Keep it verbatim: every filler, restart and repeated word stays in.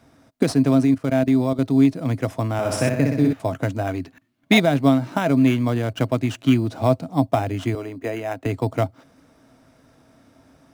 Köszöntöm az Inforádió hallgatóit, a mikrofonnál a szerkesztő Farkas Dávid. Vívásban három-négy magyar csapat is kijuthat a párizsi olimpiai játékokra.